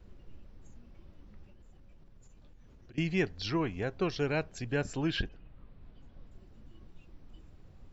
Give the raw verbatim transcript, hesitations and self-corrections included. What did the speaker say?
Привет, Джой, я тоже рад тебя слышать.